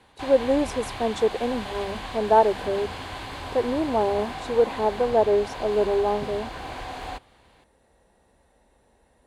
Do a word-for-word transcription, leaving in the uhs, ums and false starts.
She would lose his friendship anyhow when that occurred, but meanwhile she would have the letters a little longer.